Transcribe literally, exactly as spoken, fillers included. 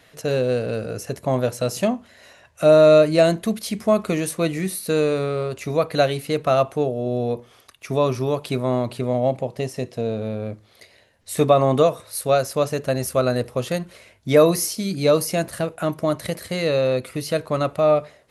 euh, cette conversation. Euh, Il y a un tout petit point que je souhaite juste, euh, tu vois, clarifier par rapport aux, tu vois, aux joueurs qui vont, qui vont remporter cette, euh, ce ballon d'or, soit, soit cette année, soit l'année prochaine. Il y a aussi, il y a aussi un, tra- un point très très euh, crucial qu'on n'a pas.